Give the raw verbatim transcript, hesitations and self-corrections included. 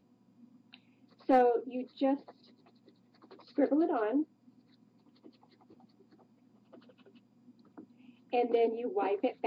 So you just scribble it on, and then you wipe it back.